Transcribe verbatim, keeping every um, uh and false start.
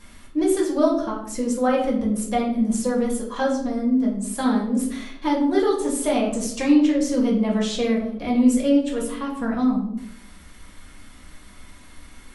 Missus Wilcox, whose life had been spent in the service of husband and sons, had little to say to strangers who had never shared it and whose age was half her own.